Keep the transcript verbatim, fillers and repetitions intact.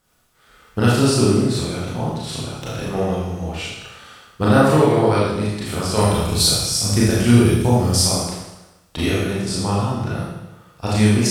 Men efter en stund insåg jag att det var inte så lätt. Det är många, många år sedan. Men den frågan var väldigt nyttig för att starta en process. Han tittade klurigt på mig och sa att det gör väl inte som alla andra. Att vi